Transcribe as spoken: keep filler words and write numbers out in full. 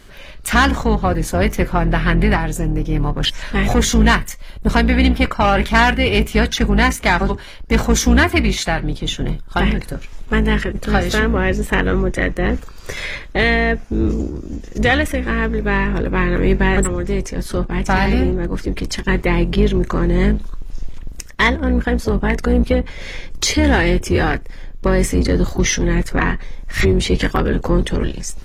تلخ و حادثه‌های تکان دهنده در زندگی ما باشه. خشونت میخوایم ببینیم که کارکرد اعتیاد چگونه است که به خشونت بیشتر میکشونه. خانم دکتر من در خدمتتون هستم. با عرض سلام مجدد. جلسه قبل و حالا برنامه بعد در مورد اعتیاد صحبت کردیم و گفتیم که چقدر درگیر میکنه. الان میخوایم صحبت کنیم که چرا اعتیاد باعث ایجاد خشونت و خیلی میشه که قابل کنترل نیست.